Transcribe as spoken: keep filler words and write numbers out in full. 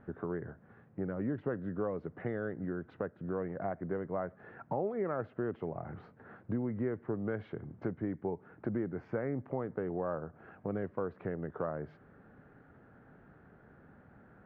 your career. You know, you're expected to grow as a parent, you're expected to grow in your academic life. Only in our spiritual lives do we give permission to people to be at the same point they were when they first came to Christ.